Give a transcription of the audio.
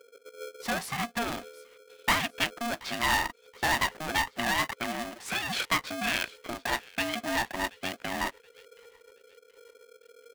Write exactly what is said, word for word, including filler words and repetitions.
そうすると、あえてコーチが触らなくなったら、選手たちに奪っていくようになっていく。